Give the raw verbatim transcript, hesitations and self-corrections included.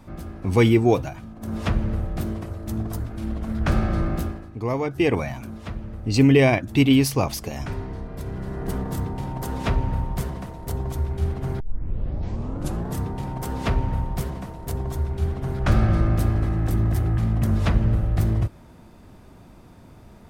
Воевода. Глава первая. Земля Переяславская.